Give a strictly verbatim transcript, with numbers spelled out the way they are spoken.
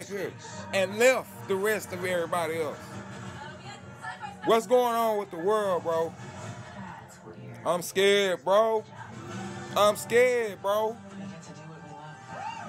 shit and left the rest of everybody else. What's going on with the world, bro? I'm scared, bro. I'm scared, bro.